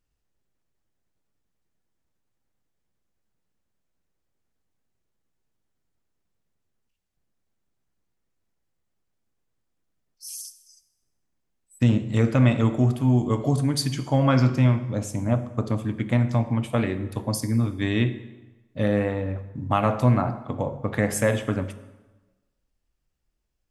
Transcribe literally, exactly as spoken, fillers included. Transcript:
Sim, eu também. Eu curto, eu curto muito sitcom, mas eu tenho, assim, né? Porque eu tenho um filho pequeno, então, como eu te falei, eu não estou conseguindo ver, é, maratonar. Eu go- Porque séries, por exemplo.